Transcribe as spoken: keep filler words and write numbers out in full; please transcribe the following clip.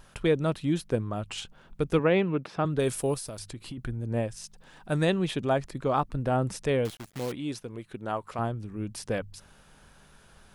We had not used them much, but the rain would someday force us to keep in the nest, and then we should like to go up and down stairs with more ease than we could now climb the rude steps.